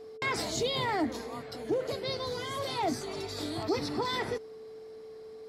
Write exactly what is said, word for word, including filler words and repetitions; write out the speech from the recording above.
Last cheer. Who can be the loudest? Which class is